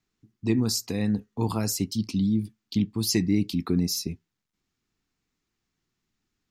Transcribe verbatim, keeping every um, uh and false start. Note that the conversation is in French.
Démosthène, Horace et Tite-Live, qu'il possédait et qu'il connaissait.